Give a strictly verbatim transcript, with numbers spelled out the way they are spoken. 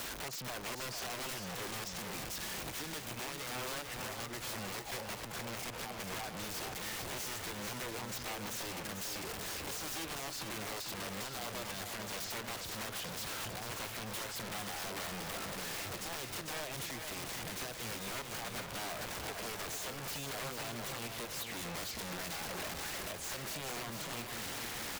Osvaldo Saleh and Burlesque Beats. It's in the Des Moines area and you're hungry for some local up-and-coming hip-hop and rap music. This is the number one spot in the city to come see it. This is even also being hosted by none other than our friends at Starbucks Productions, along with our friend Jackson Brown at High Underground. It's only a ten dollar entry fee and tapping at Your Private Bar, located at seventeen oh one twenty-fifth Street in West Linn Marina, Iowa. That's seventeen oh one twenty-fifth Street.